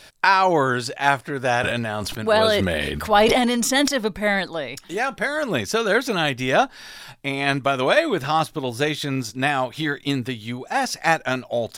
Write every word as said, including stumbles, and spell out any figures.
hours after that announcement well, was it, made. Quite an incentive, apparently. Yeah, apparently. So there's an idea. And by the way, with hospitalizations now here in the U S at an all-time